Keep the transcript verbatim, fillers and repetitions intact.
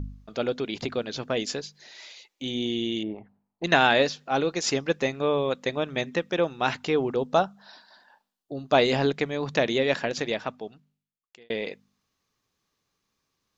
cuanto a lo turístico en esos países. Y, y nada, es algo que siempre tengo, tengo en mente, pero más que Europa, un país al que me gustaría viajar sería Japón, que